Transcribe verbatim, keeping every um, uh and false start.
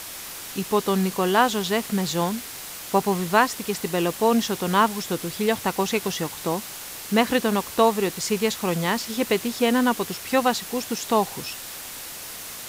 Υπό τον Νικολά Ζωζέφ Μεζόν, που αποβιβάστηκε στην Πελοπόννησο τον Αύγουστο του χίλια οκτακόσια είκοσι οκτώ, μέχρι τον Οκτώβριο της ίδιας χρονιάς είχε πετύχει έναν από τους πιο βασικούς του στόχους.